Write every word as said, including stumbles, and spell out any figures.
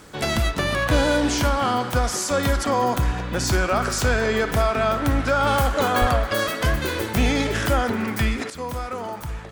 امشب دستای تو مثل رقصه یه پرنده میخندی تو برام